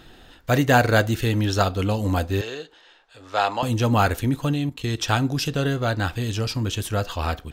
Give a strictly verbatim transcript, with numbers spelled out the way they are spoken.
ولی در ردیف میرزا عبدالله اومده و ما اینجا معرفی میکنیم که چند گوشه داره و نحوه اجراشون به چه صورت خواهد بود.